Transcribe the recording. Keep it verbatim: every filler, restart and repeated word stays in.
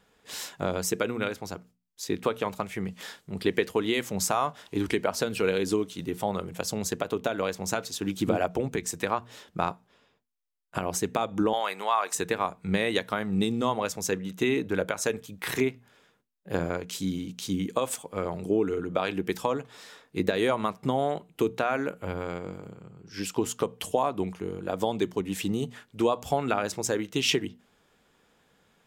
Euh, c'est pas nous les responsables. C'est toi qui es en train de fumer. Donc les pétroliers font ça, et toutes les personnes sur les réseaux qui défendent, de toute façon, c'est pas Total le responsable, c'est celui qui va à la pompe, et cetera. Bah, alors c'est pas blanc et noir, et cetera. Mais il y a quand même une énorme responsabilité de la personne qui crée, euh, qui, qui offre euh, en gros le, le baril de pétrole. Et d'ailleurs maintenant, Total, euh, jusqu'au scope trois, donc le, la vente des produits finis, doit prendre la responsabilité chez lui.